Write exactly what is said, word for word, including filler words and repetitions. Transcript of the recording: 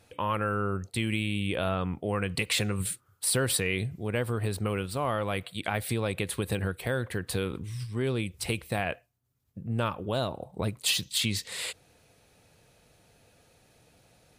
honor, duty, um, or an addiction of Cersei, whatever his motives are, like, I feel like it's within her character to really take that not well. Like she, she's